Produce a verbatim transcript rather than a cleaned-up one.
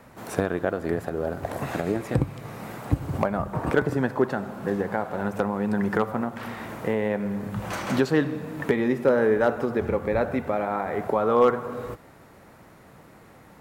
Sí, Ricardo, si quieres saludar a la audiencia. Bueno, creo que sí me escuchan desde acá para no estar moviendo el micrófono. Eh, yo soy el periodista de datos de Properati para Ecuador,